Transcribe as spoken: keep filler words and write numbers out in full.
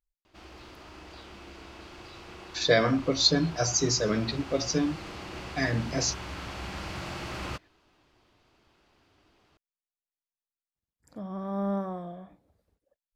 seven percent, S C seventeen percent, and S. 아,